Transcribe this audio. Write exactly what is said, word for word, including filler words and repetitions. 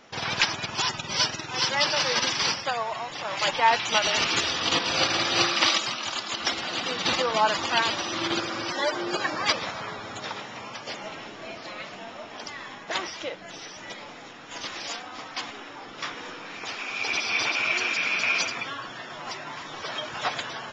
My grandmother used to sew also, my dad's mother. She used to do a lot of crafts. Baskets.